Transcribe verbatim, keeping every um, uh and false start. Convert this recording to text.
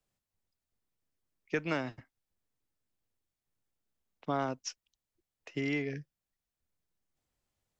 कितना है? पांच। ठीक है।